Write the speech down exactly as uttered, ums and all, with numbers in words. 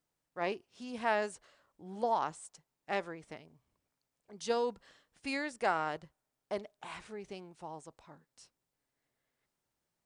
right? He has lost everything. Job fears God and everything falls apart.